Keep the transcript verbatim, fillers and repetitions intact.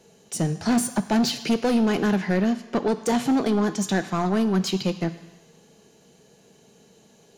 And plus a bunch of people you might not have heard of, but will definitely want to start following once you take their